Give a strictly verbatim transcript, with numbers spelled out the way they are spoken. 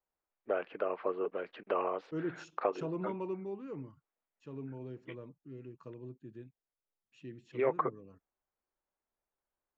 Belki daha fazla, belki daha az Böyle ç çalınma kalıyor. malınma oluyor mu? Çalınma olayı falan, böyle kalabalık dedin. Bir şeyimiz çalınır mı Yok, oralar?